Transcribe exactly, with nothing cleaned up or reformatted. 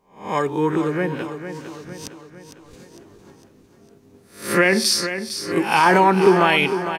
or go to the vendor. Friends, add on to my